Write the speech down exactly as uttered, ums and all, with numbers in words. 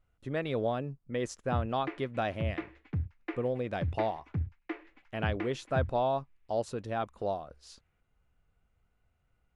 To many a one mayst thou not give thy hand, but only thy paw, and I wish thy paw also to have claws.